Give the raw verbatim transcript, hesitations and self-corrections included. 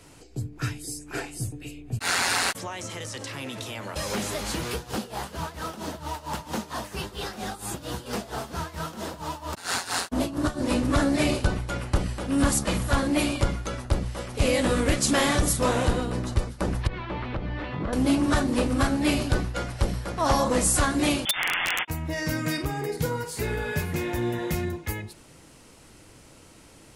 Ice, ice, baby. Fly's head is a tiny camera. Money, money, must be funny in a rich man's world. Money, money, money, always sunny.